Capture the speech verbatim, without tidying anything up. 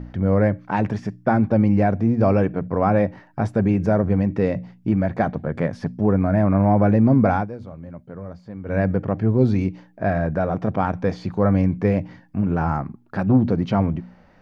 ultime ore altri settanta miliardi di dollari per provare a stabilizzare ovviamente il mercato, perché seppure non è una nuova Lehman Brothers, o almeno per ora sembrerebbe proprio così, eh, dall'altra parte sicuramente la caduta, diciamo, di